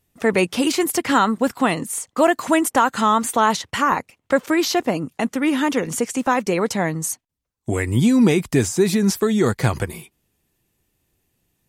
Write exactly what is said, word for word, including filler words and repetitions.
for vacations to come with Quince. Go to quince.com slash pack for free shipping and three sixty-five day returns. When you make decisions for your company,